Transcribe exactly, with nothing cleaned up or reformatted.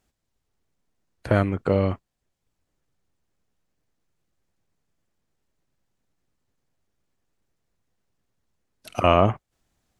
فاهمك اه. اه